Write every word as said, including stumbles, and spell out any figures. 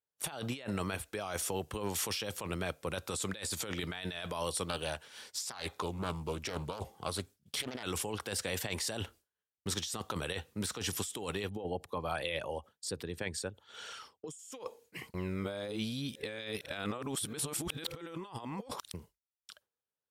ferd gjennom F B I for å prøve å få sjefene med på dette, som de selvfølgelig mener er bare sånn der psycho mumbo jumbo. Altså, kriminelle folk, de skal i fengsel. Vi skal ikke snakke med dem, vi skal ikke forstå dem. Vår oppgave er å sette dem i fengsel. Og så, i en av dosene, så får det på lønna ham.